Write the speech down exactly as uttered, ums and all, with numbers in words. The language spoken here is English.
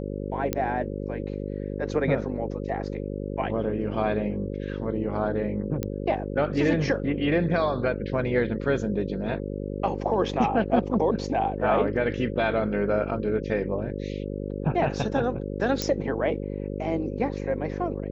my bad. Like, that's what I get from multitasking. Fine. What are you hiding? What are you hiding? Yeah. No, you didn't. Sure. You, you didn't tell him about the twenty years in prison, did you, Matt? Oh, of course not. Of course not. Right? No, we got to keep that under the under the table, eh? Yeah. So then I'm then I'm sitting here, right? And yesterday, my phone rang.